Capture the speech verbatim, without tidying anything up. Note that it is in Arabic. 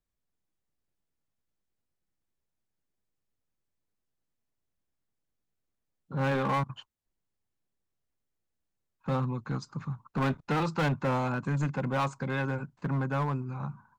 ايوه اه. فاهمك يا اسطى، فاهم. طب انت يا اسطى، انت هتنزل تربية عسكرية ده الترم ده ولا